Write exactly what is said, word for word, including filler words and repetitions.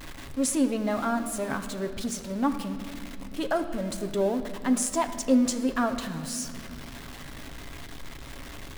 Receiving no answer after repeatedly knocking, he opened the door and stepped into the outhouse.